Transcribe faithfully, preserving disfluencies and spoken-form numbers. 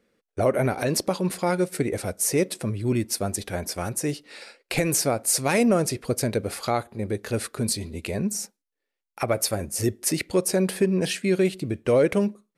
Laut einer Allensbach-Umfrage für die F A Z vom Juli zweitausenddreiundzwanzig kennen zwar zweiundneunzig Prozent der Befragten den Begriff Künstliche Intelligenz, aber zweiundsiebzig Prozent finden es schwierig, die Bedeutung